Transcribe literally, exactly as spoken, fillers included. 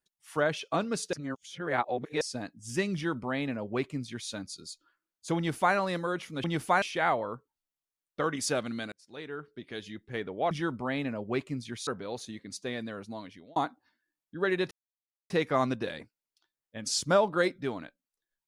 fresh, unmistakable scent zings your brain and awakens your senses. So when you finally emerge from the when you finally shower, thirty-seven minutes later, because you pay the water, your brain and awakens your bill so you can stay in there as long as you want. You're ready to t- take on the day and smell great doing it.